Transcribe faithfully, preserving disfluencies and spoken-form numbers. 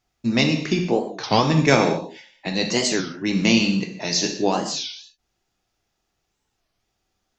Many people come and go, and the desert remained as it was.